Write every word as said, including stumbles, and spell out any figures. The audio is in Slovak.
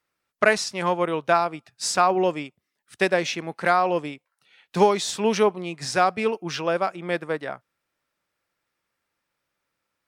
Presne hovoril Dávid Saulovi, vtedajšiemu kráľovi: tvoj služobník zabil už leva i medveďa.